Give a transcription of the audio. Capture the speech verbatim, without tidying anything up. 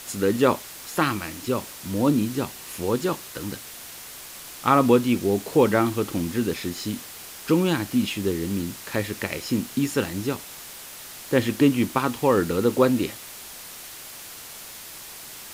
指的教、萨满教、摩尼教、佛教等等。阿拉伯帝国扩张和统治的时期，中亚地区的人民开始改信伊斯兰教，但是根据巴托尔德的观点，